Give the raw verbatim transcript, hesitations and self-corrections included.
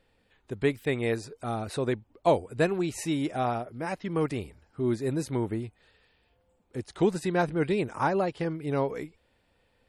the big thing is, uh, so they, oh, then we see uh, Matthew Modine, who's in this movie. It's cool to see Matthew Modine. I like him, you know,